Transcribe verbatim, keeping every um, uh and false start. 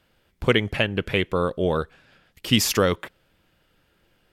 putting pen to paper or keystroke